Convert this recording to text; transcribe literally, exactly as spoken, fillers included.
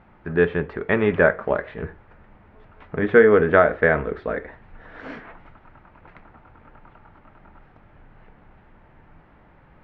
addition to any deck collection. Let me show you what a giant fan looks like.